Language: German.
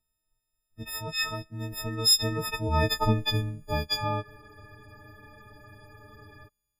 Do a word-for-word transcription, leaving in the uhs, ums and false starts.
Mit fortschreitenden Verlusten der Hoheit konnten bei Tag